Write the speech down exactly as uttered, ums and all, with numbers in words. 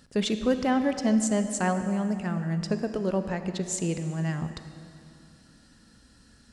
So she put down her ten cents silently on the counter and took up the little package of seed and went out.